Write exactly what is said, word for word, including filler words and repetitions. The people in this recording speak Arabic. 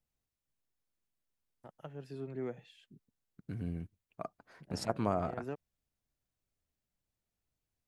اخر سيزون ليه وحش. مم. من ساعة ما يعني زي